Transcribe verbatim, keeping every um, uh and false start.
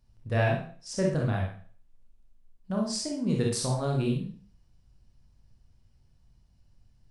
"There," said the man. "Now sing me that song again."